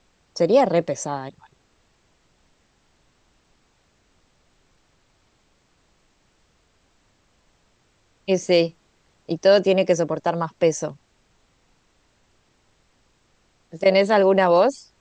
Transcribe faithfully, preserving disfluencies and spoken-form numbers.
Sería re pesada igual. Y sí, y todo tiene que soportar más peso. ¿Tenés alguna voz?